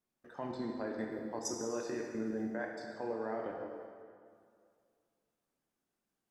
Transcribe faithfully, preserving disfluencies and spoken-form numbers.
contemplating the possibility of moving back to Colorado.